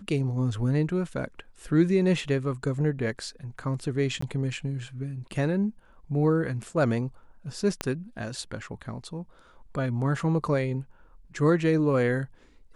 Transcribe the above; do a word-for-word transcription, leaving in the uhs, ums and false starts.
game laws went into effect through the initiative of Governor Dix and Conservation Commissioners Van Kennen, Moore, and Fleming, assisted, as special counsel, by Marshall McLean, George A. Lawyer,